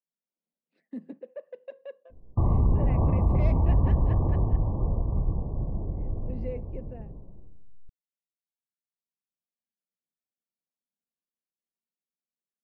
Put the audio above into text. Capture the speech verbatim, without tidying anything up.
Será que vai ser? Do jeito que tá.